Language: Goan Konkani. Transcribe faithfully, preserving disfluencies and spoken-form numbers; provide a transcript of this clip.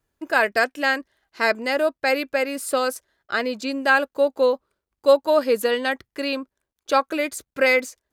कार्टांतल्यान हॅबनेरो पेरी पेरी सॉस आनी Jindal cocoa cocoa hazelnut cream chocolate spreads